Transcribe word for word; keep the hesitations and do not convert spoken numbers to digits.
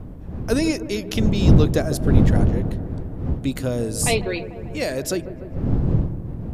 I think it, it can be looked at as pretty tragic because... I agree. Yeah, it's like...